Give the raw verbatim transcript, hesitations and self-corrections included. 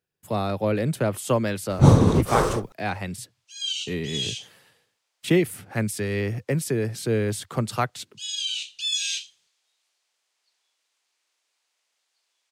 fra Royal Antwerp, som altså de facto er hans øh, chef, hans øh, ansættelseskontrakt.